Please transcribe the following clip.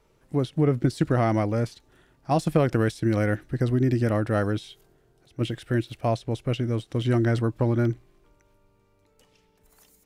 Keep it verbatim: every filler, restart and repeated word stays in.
was would have been super high on my list. I also feel like the race simulator, because we need to get our drivers as much experience as possible, especially those those young guys we're pulling in.